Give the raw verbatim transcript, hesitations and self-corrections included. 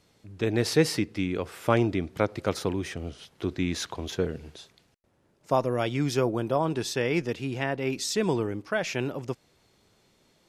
The necessity of finding practical solutions to these concerns. Father Ayuso went on to say that he had a similar impression of the